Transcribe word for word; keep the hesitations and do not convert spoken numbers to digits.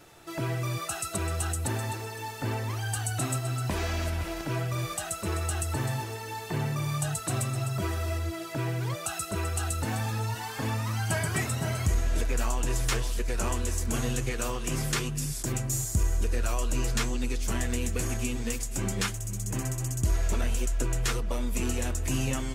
Look at all this money, look at all these freaks. Look at all these new niggas trying their best to get next to me. When I hit the club, I'm V I P, I'm